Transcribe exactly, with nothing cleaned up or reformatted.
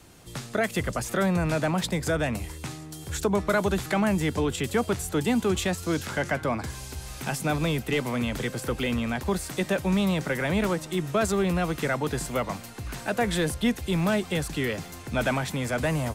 Практика построена на домашних заданиях. Чтобы поработать в команде и получить опыт, студенты участвуют в хакатонах. Основные требования при поступлении на курс — это умение программировать и базовые навыки работы с вебом, а также с гит и MySQL. На домашние задания